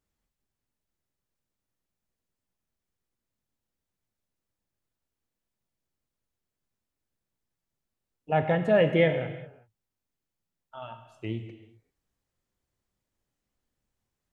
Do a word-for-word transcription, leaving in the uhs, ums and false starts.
La cancha de tierra. Ah, sí.